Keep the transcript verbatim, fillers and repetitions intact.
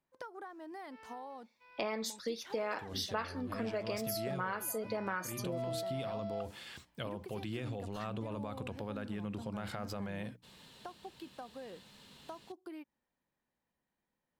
Er entspricht der schwachen Konvergenz v máse der Mass-Theorie. Alebo pod jeho vládou, alebo ako to povedať, jednoducho nachádzame